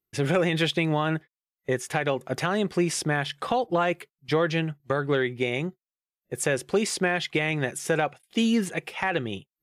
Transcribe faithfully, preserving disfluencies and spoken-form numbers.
It's a really interesting one. It's titled Italian Police Smash Cult-Like Georgian Burglary Gang. It says, police smash gang that set up Thieves Academy